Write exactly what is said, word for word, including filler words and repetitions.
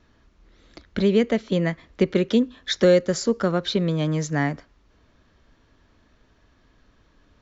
привет афина ты прикинь что эта сука вообще меня не знает